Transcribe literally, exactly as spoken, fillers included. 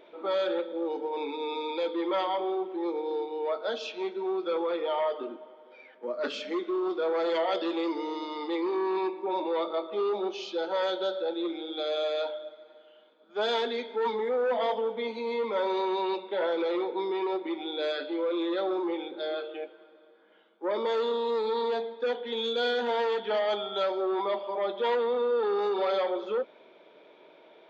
فارقوهن بمعروف وأشهدوا ذوي عدل وأشهدوا ذوي عدل منكم وأقيموا الشهادة لله ذلكم يوعظ به من كان يؤمن بالله واليوم الآخر ومن يتق الله يجعل له مخرجا ويرزقه